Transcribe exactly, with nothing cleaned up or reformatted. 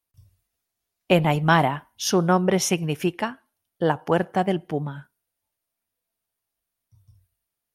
En aimara su nombre significa "la puerta del puma".